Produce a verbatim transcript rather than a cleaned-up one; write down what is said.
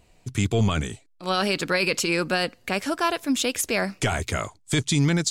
People money. Well, I hate to break it to you, but Geico got it from Shakespeare. Geico. fifteen minutes,